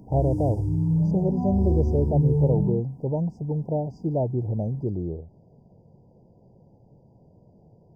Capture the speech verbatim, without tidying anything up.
भारताव सोहोरजों लोगोसे गामिफोरावबो गोबां सुबुंफ्रा सिला बिरहोनाय गेलेयो।